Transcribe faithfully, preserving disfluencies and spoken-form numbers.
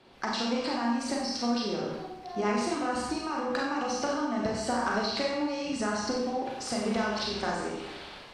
A člověka na ní jsem stvořil. Já jsem vlastníma rukama roztrhl nebesa a veškerému jejich zástupu jsem vydal příkazy.